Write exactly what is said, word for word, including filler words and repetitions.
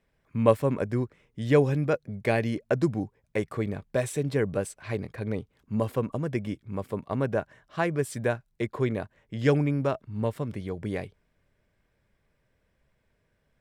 ꯃꯐꯝ ꯑꯗꯨ ꯌꯧꯍꯟꯕ ꯒꯥꯔꯤ ꯑꯗꯨꯕꯨ ꯑꯩꯈꯣꯏꯅ ꯄꯦꯁꯦꯟꯖꯔ ꯕꯁ ꯍꯥꯏꯅ ꯈꯪꯅꯩ꯫ ꯃꯐꯝ ꯑꯃꯗꯒꯤ ꯃꯐꯝ ꯑꯃꯗ ꯍꯥꯏꯕꯁꯤꯗ ꯑꯩꯈꯣꯏꯅ ꯌꯧꯅꯤꯡꯕ ꯃꯐꯝꯗ ꯌꯧꯕ ꯌꯥꯏ꯫